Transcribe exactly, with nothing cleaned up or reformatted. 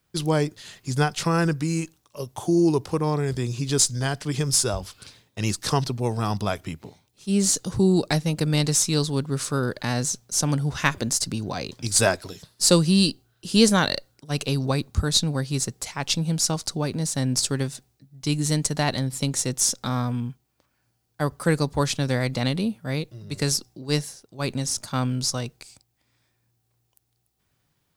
He's white. He's not trying to be a cool or put on anything. He's just naturally himself, and he's comfortable around black people. He's who I think Amanda Seales would refer as someone who happens to be white. Exactly. So he he is not like a white person where he's attaching himself to whiteness and sort of digs into that and thinks it's um, a critical portion of their identity, right? Mm. Because with whiteness comes like